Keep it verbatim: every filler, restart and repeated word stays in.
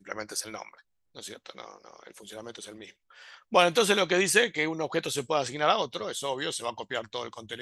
simplemente es el nombre, ¿no es cierto? No, no, el funcionamiento es el mismo. Bueno, entonces lo que dice que un objeto se puede asignar a otro, es obvio, se va a copiar todo el contenido